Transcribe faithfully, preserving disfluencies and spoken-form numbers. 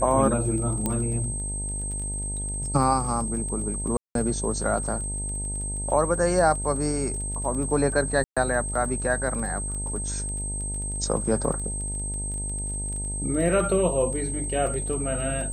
और जुलना हुआ नहीं है। हाँ हाँ बिल्कुल बिल्कुल, मैं भी सोच रहा था। और बताइए, आप अभी हॉबी को लेकर क्या ख्याल है आपका? अभी क्या करना है आप, कुछ शौकिया तौर पे? मेरा तो हॉबीज में क्या, अभी तो मैंने